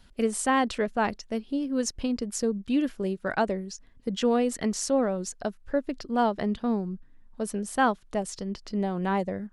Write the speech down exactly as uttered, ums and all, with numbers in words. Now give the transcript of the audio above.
It is sad to reflect that he who has painted so beautifully for others the joys and sorrows of perfect love and home was himself destined to know neither.